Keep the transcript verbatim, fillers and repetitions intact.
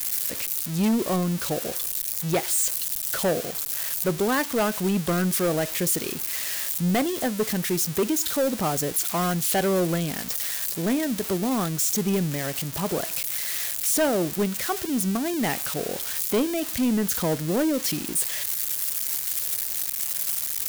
Like, you own coal. Yes, coal. The black rock we burn for electricity. Many of the country's biggest coal deposits are on federal land, land that belongs to the American public. So, when companies mine that coal, they make payments called royalties